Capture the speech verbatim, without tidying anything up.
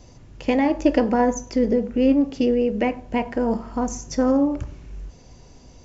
Can I take a bus to the Green Kiwi Backpacker Hostel?